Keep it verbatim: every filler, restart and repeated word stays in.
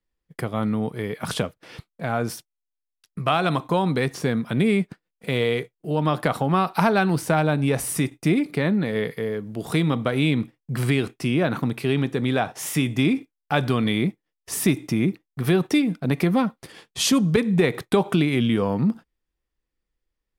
שקראנו עכשיו. אז בעל המקום בעצם אני, הוא אמר כך, הוא אמר, אהלן וסהלן יסיתי, כן, ברוכים הבאים גבירתי, אנחנו מכירים את המילה סידי, אדוני, סיתי, גבירתי, הנקבה. שו בדק תוק לי אליום,